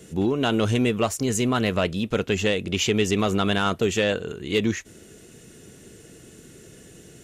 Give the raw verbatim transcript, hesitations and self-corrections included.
Bu, na nohy mi vlastně zima nevadí, protože když je mi zima, znamená to, že jedu